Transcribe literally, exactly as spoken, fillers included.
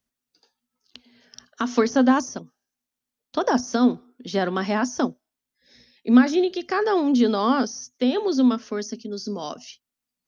A força da ação. Toda ação gera uma reação. Imagine que cada um de nós temos uma força que nos move.